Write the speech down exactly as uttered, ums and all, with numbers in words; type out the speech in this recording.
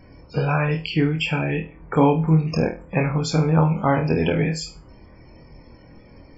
Lai, Qiu Chai, Goh Boon Teck, and Hossan Leong are in the database.